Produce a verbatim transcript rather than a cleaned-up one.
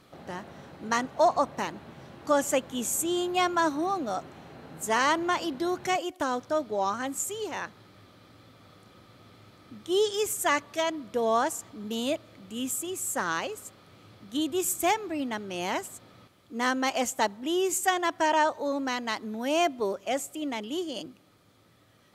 Man oopan, ko sa kisinya mahungo, dyan maiduka itaw toguahan siya. Giisakan dos mit dieciséis, gi December na mes, na maestablisa na para uma na nuevo estinalihing.